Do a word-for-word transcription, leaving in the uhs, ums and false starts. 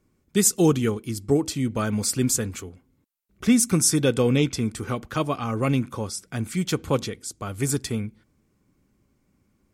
This audio is brought to you by Muslim Central. Please consider donating to help cover our running costs and future projects by visiting